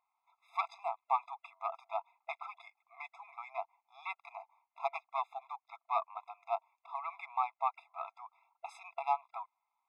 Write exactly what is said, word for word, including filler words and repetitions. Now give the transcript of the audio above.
ꯐꯖꯅ ꯄꯥꯡꯊꯣꯛꯈꯤꯕ ꯑꯗꯨꯗ ꯑꯩꯈꯣꯏꯒꯤ ꯃꯤꯊꯨꯡ ꯂꯣꯏꯅ ꯂꯦꯞꯇꯅ ꯊꯥꯒꯠꯄ ꯐꯣꯡꯗꯣꯛꯆꯕ ꯃꯇꯝꯗ ꯊꯧꯔꯝꯒꯤ ꯃꯥꯏ ꯄꯥꯛꯈꯤꯕ ꯑꯗꯨ ꯑꯁꯤꯟ ꯑꯔꯥꯡ ꯇꯧ